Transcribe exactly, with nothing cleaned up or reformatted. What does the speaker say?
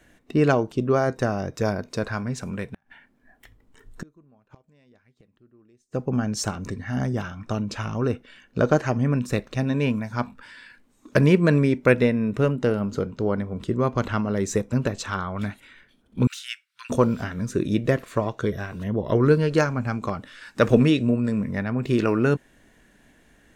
ที่เราคิดว่าจะจะจะทำให้สำเร็จคือคุณหมอท็อปเนี่ยอยากให้เขียน to do list สักประมาณ สามถึงห้า อย่างตอนเช้าเลยแล้วก็ทำให้มันเสร็จแค่นั้นเองนะครับอันนี้มันมีประเด็นเพิ่มเติมส่วนตัวเนี่ยผมคิดว่าพอทำอะไรเสร็จตั้งแต่เช้านะบางทีบางคนอ่านหนังสือ Eat That Frog เคยอ่านไหมบอกเอาเรื่องยากๆมาทำก่อนแต่ผมมีอีกมุมนึงเหมือนกันนะบางทีเราเริ่ม